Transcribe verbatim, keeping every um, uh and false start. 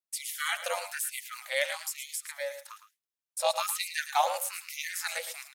die Förderung des Evangeliums ausgewählt hat, sodass in der ganzen kirchlichen